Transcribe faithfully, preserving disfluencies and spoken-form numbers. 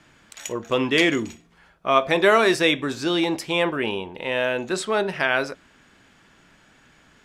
or pandeiro. Uh, pandeiro is a Brazilian tambourine, and this one has